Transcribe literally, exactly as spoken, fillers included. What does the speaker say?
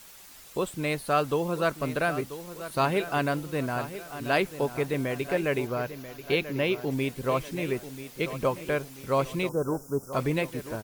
ਉਸ ਨੇ ਸਾਲ ਦੋ ਹਜ਼ਾਰ ਪੰਦਰਾਂ ਵਿੱਚ ਸਾਹਿਲ ਆਨੰਦ ਦੇ ਨਾਲ ਲਾਈਫ ਓਕੇ ਦੇ ਮੈਡੀਕਲ ਲੜੀਵਾਰ ਏਕ ਨਈ ਉਮੀਦ ਰੋਸ਼ਨੀ ਵਿੱਚ ਇੱਕ ਡਾਕਟਰ ਰੋਸ਼ਨੀ ਦੇ ਰੂਪ ਵਿੱਚ ਅਭਿਨੈ ਕੀਤਾ।